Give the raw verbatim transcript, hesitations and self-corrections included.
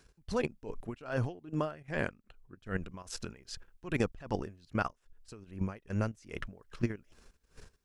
plain book which I hold in my hand, returned Demosthenes, putting a pebble in his mouth so that he might enunciate more clearly.